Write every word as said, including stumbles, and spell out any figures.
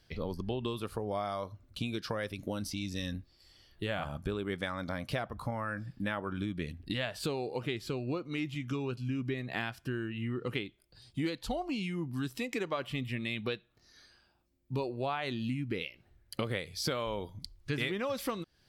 So I was the Bulldozer for a while. King of Troy, I think, one season. Yeah. Uh, Billy Ray Valentine, Capricorn. Now we're Lubin. Yeah. So, okay. So what made you go with Lubin after you... Okay. You had told me you were thinking about changing your name, but but why Lubin? Okay. So... Because we know it's from